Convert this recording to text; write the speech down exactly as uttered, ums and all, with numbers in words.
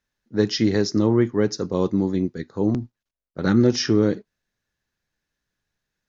that she has no regrets about moving back home, but I'm not sure